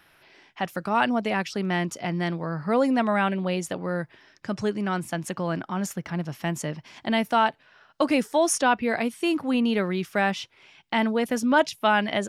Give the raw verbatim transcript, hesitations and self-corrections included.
had forgotten what they actually meant, and then were hurling them around in ways that were completely nonsensical and honestly kind of offensive. And I thought, okay, full stop here. I think we need a refresh. And with as much fun as